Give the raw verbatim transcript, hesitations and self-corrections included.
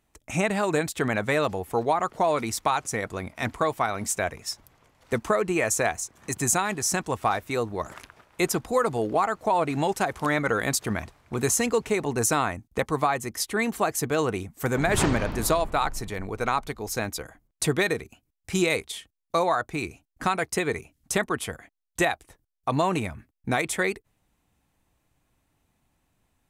handheld instrument available for water quality spot sampling and profiling studies. The Pro D S S is designed to simplify field work. It's a portable water quality multi-parameter instrument with a single cable design that provides extreme flexibility for the measurement of dissolved oxygen with an optical sensor, turbidity, pH, O R P, conductivity, temperature, depth, ammonium, nitrate,